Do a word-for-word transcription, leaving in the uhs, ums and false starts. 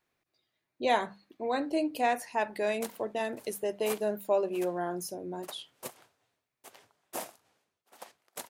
Yeah, one thing cats have going for them is that they don't follow you around so much.